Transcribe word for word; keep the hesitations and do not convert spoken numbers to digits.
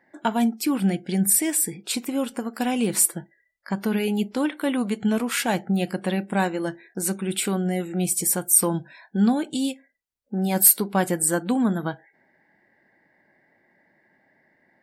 авантюрной принцессы Четвертого Королевства, которая не только любит нарушать некоторые правила, заключенные вместе с отцом, но и не отступать от задуманного